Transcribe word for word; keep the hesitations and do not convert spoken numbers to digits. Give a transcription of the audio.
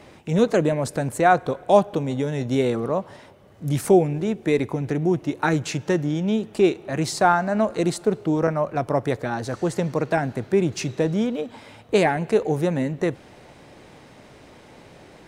Inoltre abbiamo stanziato otto milioni di euro di fondi per i contributi ai cittadini che risanano e ristrutturano la propria casa. Questo è importante per i cittadini e anche ovviamente